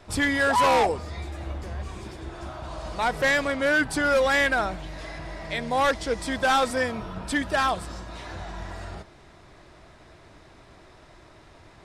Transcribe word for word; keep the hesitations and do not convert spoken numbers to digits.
Two years old. My family moved to Atlanta in March of two thousand. two thousand.